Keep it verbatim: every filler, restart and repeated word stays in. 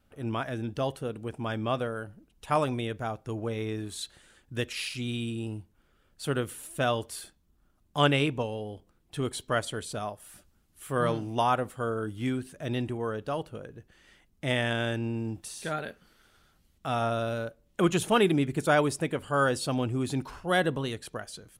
in my as an adulthood with my mother telling me about the ways that she sort of felt unable to express herself for mm. a lot of her youth and into her adulthood. And got it. Uh, which is funny to me because I always think of her as someone who is incredibly expressive